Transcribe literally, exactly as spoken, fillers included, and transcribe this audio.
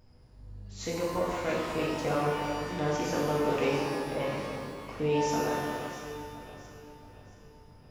Singapore Fried Kway Tiao, Nasi Sambal Goreng, and Kueh Salat.